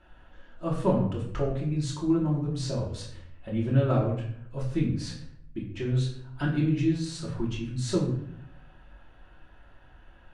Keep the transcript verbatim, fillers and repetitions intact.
are fond of talking in school among themselves, and even aloud, of things, pictures, and images of which even so